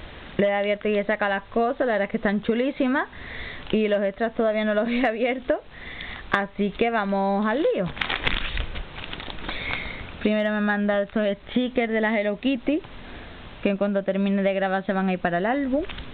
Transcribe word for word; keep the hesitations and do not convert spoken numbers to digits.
Le he abierto y he sacado las cosas, la verdad es que están chulísimas. Y los extras todavía no los he abierto. Así que vamos al lío. Primero me manda estos stickers de la Hello Kitty, que en cuanto termine de grabar se van a ir para el álbum.